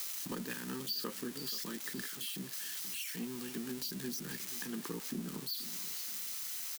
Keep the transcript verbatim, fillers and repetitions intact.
Modano suffered a slight concussion, strained ligaments in his neck, and a broken nose.